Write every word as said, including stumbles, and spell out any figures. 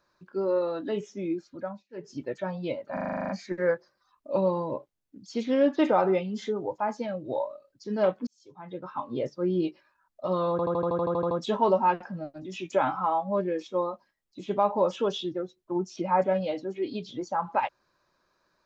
一个类似于服装设计的专业，但是呃，其实最主要的原因是我发现我真的不喜欢这个行业，所以呃，我之后的话可能就是转行，或者说就是包括硕士就读其他专业，就是一直想摆